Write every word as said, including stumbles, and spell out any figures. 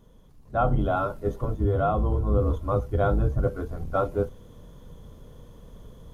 Dávila es considerado uno de los más grandes representantes